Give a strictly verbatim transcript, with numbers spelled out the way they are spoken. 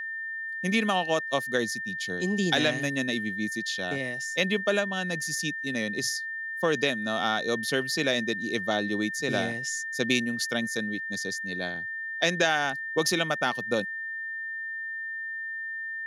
hindi na maka-caught off guard si teacher. Hindi na. Alam na niya na i-visit siya. Yes. And yung pala mga nagsisit in na yun is for them, no? Uh, i-observe sila and then i-evaluate sila. Yes. Sabihin yung strengths and weaknesses nila. And uh, wag silang matakot doon.